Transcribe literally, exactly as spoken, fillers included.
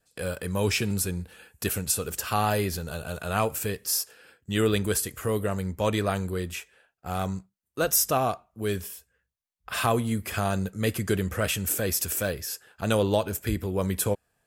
uh, emotions and different sort of ties and, and, and outfits, neurolinguistic programming, body language. Um, let's start with how you can make a good impression face to face. I know a lot of people, when we talk